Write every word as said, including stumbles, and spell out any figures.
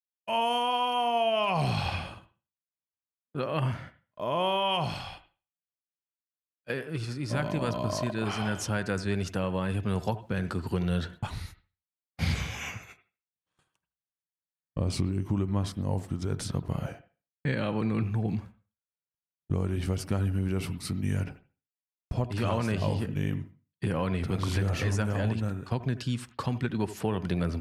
Oh. Oh. Oh. Ich, ich sag dir, was passiert ist in der Zeit, als wir nicht da waren. Ich habe eine Rockband gegründet. Hast du dir coole Masken aufgesetzt dabei? Ja, aber nur untenrum. Leute, ich weiß gar nicht mehr, wie das funktioniert. Podcast ich auch nicht. aufnehmen. Ich, ich auch nicht. Ich bin komplett, ja ey, sag ehrlich, kognitiv komplett überfordert mit dem ganzen